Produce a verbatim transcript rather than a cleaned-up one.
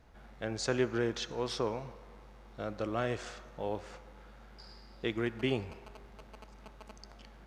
and celebrate also uh, the life of a great being.